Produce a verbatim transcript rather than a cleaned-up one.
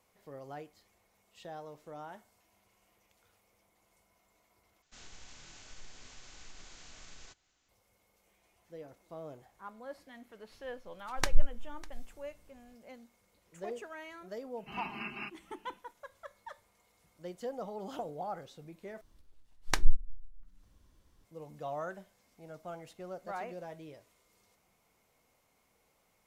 for a light, shallow fry. They are fun. I'm listening for the sizzle. Now, are they going to jump and twick and, and twitch they, around? They will pop. They tend to hold a lot of water, so be careful. Little guard, you know, put on your skillet. That's right. A good idea.